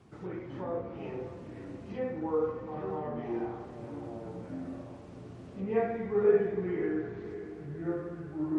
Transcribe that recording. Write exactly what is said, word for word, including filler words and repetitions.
Quick truck and did work on our behalf. And yet these religious leaders,